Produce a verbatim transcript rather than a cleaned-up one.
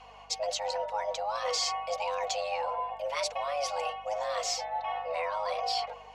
Spencer is important to us. Is the R to you? Invest wisely with us. Merrill Lynch.